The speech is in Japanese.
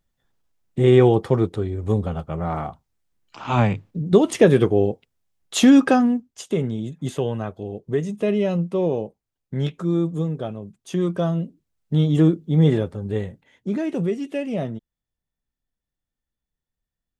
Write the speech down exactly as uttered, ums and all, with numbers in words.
栄養を取るという文化だから、はい。どっちかというと、こう、中間地点にいそうな、こう、ベジタリアンと肉文化の中間にいるイメージだったんで、意外とベジタリアンに